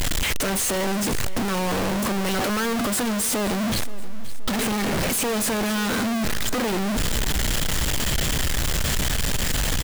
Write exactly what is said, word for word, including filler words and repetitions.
Entonces, no, como me lo tomaban las cosas en serio, al final sí, eso era horrible.